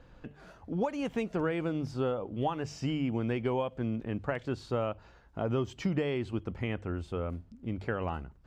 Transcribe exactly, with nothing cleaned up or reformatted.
What do you think the Ravens uh, want to see when they go up and, and practice uh, uh, those two days with the Panthers um, in Carolina?